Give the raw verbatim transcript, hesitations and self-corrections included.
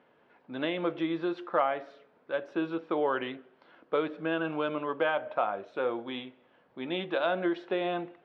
In the name of Jesus Christ, that's his authority, both men and women were baptized. So we, we need to understand